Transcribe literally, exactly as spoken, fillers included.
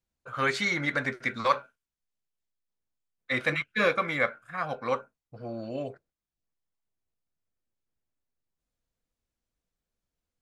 เฮอร์ชี่มีเป็นสิบสิบรสไอ้สนิกเกอร์ก็มีแบบห้าหกรสโอ้โห